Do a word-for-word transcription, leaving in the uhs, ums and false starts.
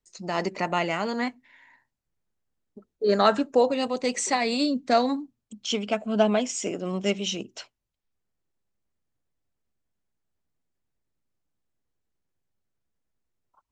estudado e trabalhado, né? E nove e pouco eu já vou ter que sair, então tive que acordar mais cedo, não teve jeito.